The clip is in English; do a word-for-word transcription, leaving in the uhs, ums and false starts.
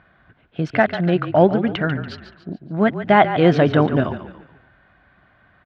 He's got to make all the returns. What that is, I don't know.